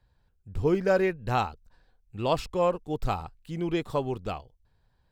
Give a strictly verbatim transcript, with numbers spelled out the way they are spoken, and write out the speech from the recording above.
ঢৈলারে ঢাক, লস্কর কোথা কিনুরে খবর দাও